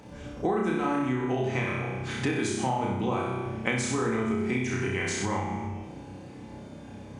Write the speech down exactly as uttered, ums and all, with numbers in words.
Order the nine-year-old Hannibal dip his palm in blood and swear an oath of hatred against Rome.